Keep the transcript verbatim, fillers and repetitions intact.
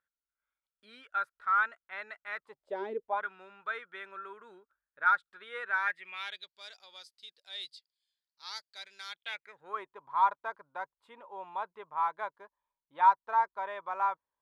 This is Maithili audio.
ई स्थान एन एच चारि पर मुंबई बेंगलुरु राष्ट्रीय राजमार्ग पर अवस्थित अछि आ कर्नाटक होइत भारतक दक्षिण ओ मध्य भागक यात्रा करयवला